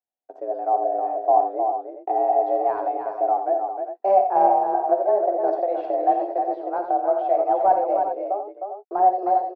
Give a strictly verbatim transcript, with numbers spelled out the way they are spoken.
delle robe folli, è geniale in queste robe, e uh, praticamente mi trasferisce l'N F T su un'altra blockchain, è uguale identico, ma nel, nel,